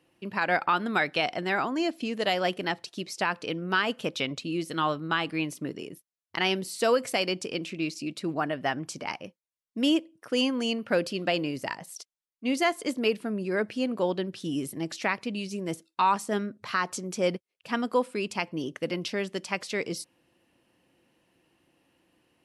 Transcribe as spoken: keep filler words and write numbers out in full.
powder on the market, and there are only a few that I like enough to keep stocked in my kitchen to use in all of my green smoothies. And I am so excited to introduce you to one of them today. Meet Clean Lean Protein by Nuzest. Nuzest is made from European golden peas and extracted using this awesome, patented, chemical-free technique that ensures the texture is